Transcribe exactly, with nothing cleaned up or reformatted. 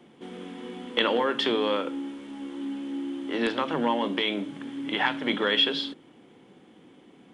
In order to, uh, there's nothing wrong with being, you have to be gracious.